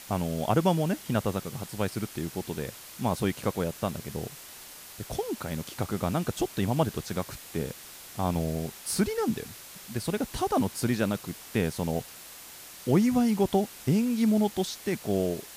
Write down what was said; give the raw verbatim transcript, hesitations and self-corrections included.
あのアルバムをね日向坂が発売するっていうことで、まあそういう企画をやったんだけど、で今回の企画がなんかちょっと今までと違くって、あの釣りなんだよね。でそれがただの釣りじゃなくって、そのお祝い事、縁起物としてこう